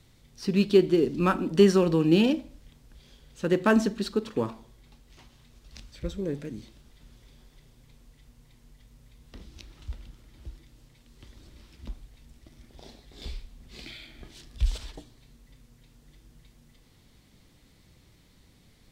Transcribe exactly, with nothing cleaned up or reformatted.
Celui qui est désordonné, ça dépense plus que trois. Je sais pas si vous ne l'avez pas dit.